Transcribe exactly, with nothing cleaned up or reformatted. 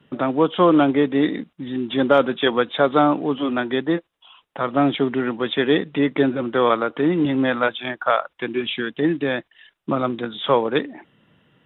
당 보초 난게디 진다데 제바 차장 우주 난게디 다당 쇼두르 버체레 디켄점데 와라테 닝메라체카 텐데쇼텐데 말람데 소레